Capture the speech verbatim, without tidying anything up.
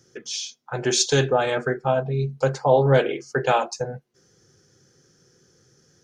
language understood by everybody, but already forgotten.